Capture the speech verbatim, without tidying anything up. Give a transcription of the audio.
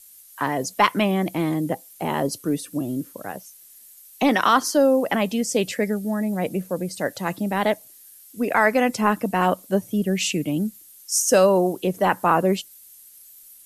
as Batman and as Bruce Wayne for us. And also, and I do say trigger warning right before we start talking about it, we are going to talk about the theater shooting. So if that bothers